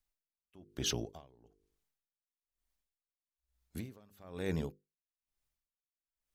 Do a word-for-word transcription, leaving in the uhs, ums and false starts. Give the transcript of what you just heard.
Tuppisuu Allu. Vivan Falleniu.